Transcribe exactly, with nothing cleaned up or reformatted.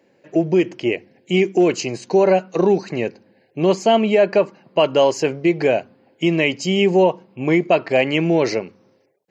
убытки и очень скоро рухнет, но сам Яков подался в бега, и найти его мы пока не можем.